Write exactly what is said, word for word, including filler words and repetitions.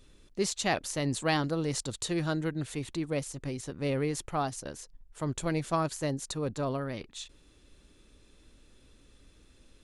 This chap sends round a list of two hundred fifty recipes at various prices, from twenty-five cents to a dollar each.